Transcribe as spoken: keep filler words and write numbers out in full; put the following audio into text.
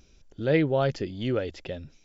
Lay white at U eight again.